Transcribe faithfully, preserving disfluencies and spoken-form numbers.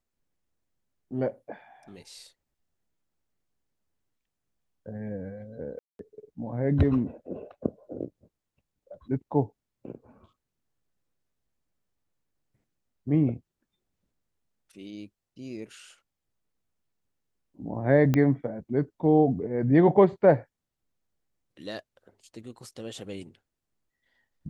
لا. ماشي. آه، مهاجم اتلتيكو. مين؟ في كتير. مهاجم في اتلتيكو. دييجو كوستا. لا مش دييجو كوستا باشا باين.